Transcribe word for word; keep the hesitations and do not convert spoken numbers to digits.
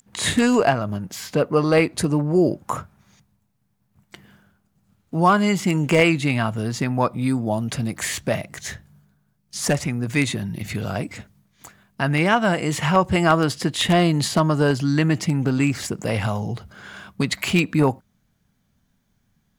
two elements that relate to the walk. One is engaging others in what you want and expect, setting the vision, if you like. And the other is helping others to change some of those limiting beliefs that they hold, which keep your